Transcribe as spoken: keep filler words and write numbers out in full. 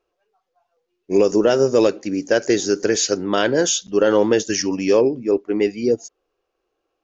La durada de l'activitat és de tres setmanes durant el mes de juliol i el primer dia f.